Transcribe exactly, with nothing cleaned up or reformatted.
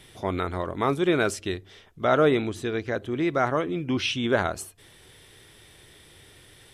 خواندن ها را. منظور این است که برای موسیقی کتولی به هر حال این دو شیوه هست.